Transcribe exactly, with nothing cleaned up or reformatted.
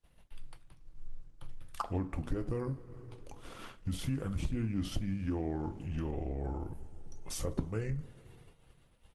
all together. You see, and here you see your your subdomain.